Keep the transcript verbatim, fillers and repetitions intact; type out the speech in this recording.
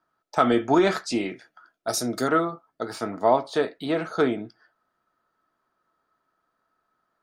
Tá mé buíoch díobh as an gcruth agus an bhfáilte iarchúin